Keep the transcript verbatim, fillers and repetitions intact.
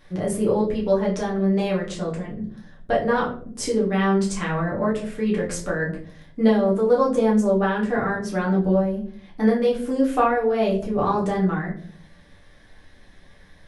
as the old people had done when they were children, but not to the Round Tower or to Friedrichsburg. No, the little damsel wound her arms round the boy, and then they flew far away through all Denmark.